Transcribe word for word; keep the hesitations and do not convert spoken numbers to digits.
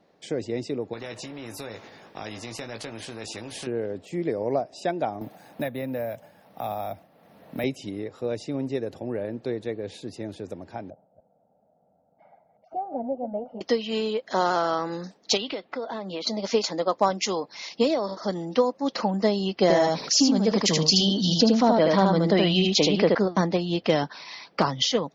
涉嫌泄露国家机密罪啊，已经现在正式的刑事拘留了。香港那边的啊媒体和新闻界的同仁对这个事情是怎么看的？香港那个媒体对于呃这一个个案也是那个非常的一个关注，也有很多不同的一个新闻这个主机已经发表他们对于这一个个案的一个感受。